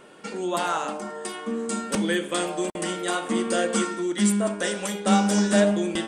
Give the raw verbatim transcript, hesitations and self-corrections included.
pro ar. Vou levando minha vida de turista, tem muita mulher bonita